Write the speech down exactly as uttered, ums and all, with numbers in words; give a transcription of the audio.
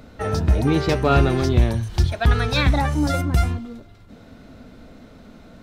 Ini siapa namanya? Siapa namanya? Aku mau lihat matanya dulu.